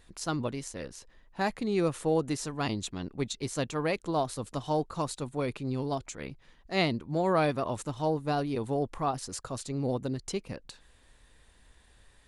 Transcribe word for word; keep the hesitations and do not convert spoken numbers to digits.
Somebody says, how can you afford this arrangement, which is a direct loss of the whole cost of working your lottery, and, moreover, of the whole value of all prices costing more than a ticket?